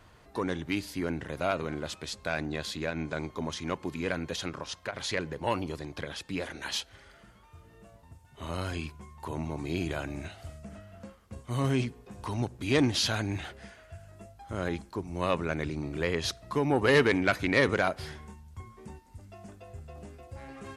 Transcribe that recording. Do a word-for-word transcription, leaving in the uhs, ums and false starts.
con el vicio enredado en las pestañas y andan como si no pudieran desenroscarse al demonio de entre las piernas. ¡Ay, cómo miran! ¡Ay, cómo piensan! ¡Ay, cómo hablan el inglés! ¡Cómo beben la ginebra!